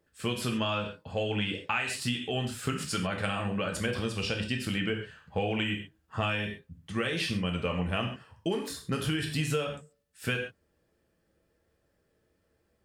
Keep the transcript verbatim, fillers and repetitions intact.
vierzehn Mal Holy Iced Tea und fünfzehn Mal, keine Ahnung, um du eins mehr drin ist, wahrscheinlich dir zuliebe, Holy Hydration, meine Damen und Herren. Und natürlich dieser Fett